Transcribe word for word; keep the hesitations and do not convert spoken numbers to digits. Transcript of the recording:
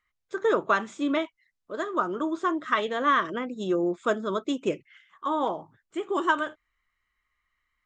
这个有关系咩？我在网络上开的啦，那里有分什么地点？哦，结果他们